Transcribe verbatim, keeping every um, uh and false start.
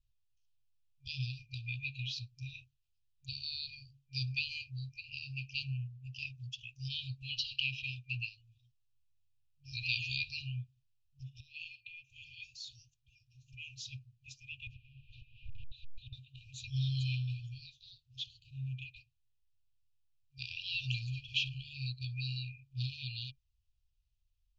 बाहर दवा भी कर सकते हैं। दवा वो भी है, लेकिन मैं क्या पूछ रहा था, हाँ पीछे कैफे आपने ध्यान दिया बोले ह्यूगन फ्रेंडशिप इस तरीके की कम्युनिटी ये रिवोल्यूशन कभी